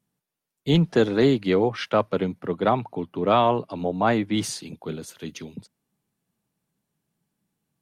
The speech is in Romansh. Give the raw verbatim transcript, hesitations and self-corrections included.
Interregio sta per ün program cultural amo mai vis in quellas regiuns.